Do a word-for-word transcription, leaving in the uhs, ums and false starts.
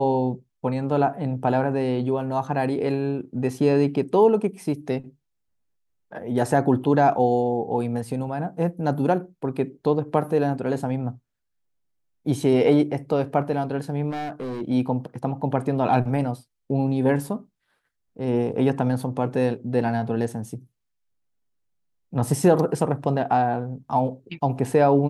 o poniéndola en palabras de Yuval Noah Harari, él decía de que todo lo que existe, eh, ya sea cultura o, o invención humana, es natural, porque todo es parte de la naturaleza misma. Y si ell- esto es parte de la naturaleza misma eh, y comp- estamos compartiendo al al menos un universo, eh, ellos también son parte de, de la naturaleza en sí. No sé si eso eso responde a, a un- aunque sea un,